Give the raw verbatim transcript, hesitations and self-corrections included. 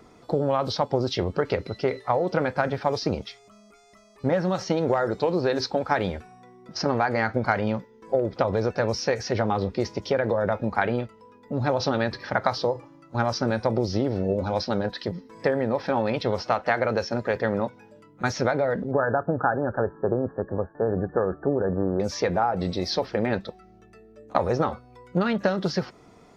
com um lado só positivo. Por quê? Porque a outra metade fala o seguinte: mesmo assim, guardo todos eles com carinho. Você não vai ganhar com carinho, ou talvez até você seja masoquista e queira guardar com carinho um relacionamento que fracassou, um relacionamento abusivo, ou um relacionamento que terminou finalmente, você está até agradecendo que ele terminou, mas você vai guardar com carinho aquela experiência que você teve de tortura, de ansiedade, de sofrimento? Talvez não. No entanto, se